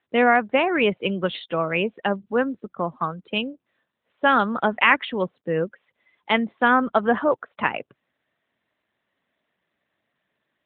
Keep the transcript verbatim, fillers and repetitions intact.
There are various English stories of whimsical haunting, some of actual spooks, and some of the hoax type.